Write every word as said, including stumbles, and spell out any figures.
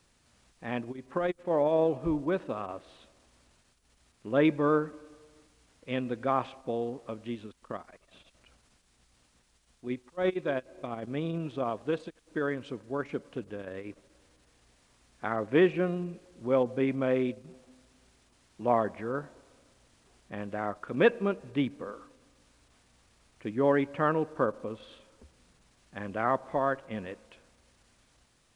And we pray for all who with us labor in the gospel of Jesus Christ. We pray that by means of this experience of worship today, our vision will be made larger and our commitment deeper to your eternal purpose and our part in it.